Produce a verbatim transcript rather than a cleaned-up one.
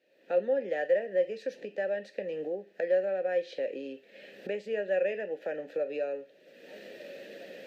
El molt lladre degué sospitar abans que ningú allò de la baixa i, ves-hi al darrere bufant un flabiol.